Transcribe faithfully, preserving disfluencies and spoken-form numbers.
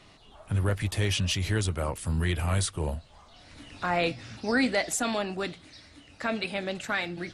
and the reputation she hears about from Reed High School. I worry that someone would come to him and try and re